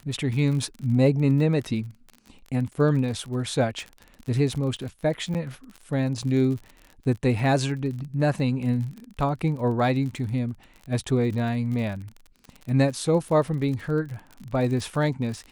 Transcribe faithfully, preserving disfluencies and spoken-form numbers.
Mister Hume's magnanimity and firmness were such that his most affectionate friends knew that they hazarded nothing in talking or writing to him as to a dying man, and that so far from being hurt by this frankness,